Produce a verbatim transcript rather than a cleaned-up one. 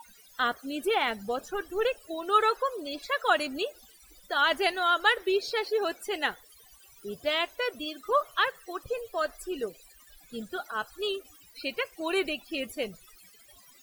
আপনি যে এক বছর ধরে কোনো রকম নেশা করেননি তা যেন আমার বিশ্বাসই হচ্ছে না। এটা একটা দীর্ঘ আর কঠিন পথ ছিল, কিন্তু আপনি সেটা করে দেখিয়েছেন।